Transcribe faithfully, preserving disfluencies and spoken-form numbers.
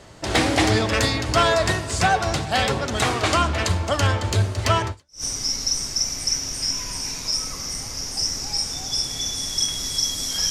We'll be right in seventh heaven. We're gonna rock around the clock.